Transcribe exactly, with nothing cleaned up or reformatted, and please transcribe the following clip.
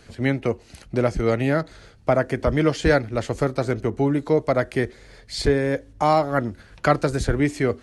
conocimiento de la ciudadanía, para que también lo sean las ofertas de empleo público, para que se hagan cartas de servicio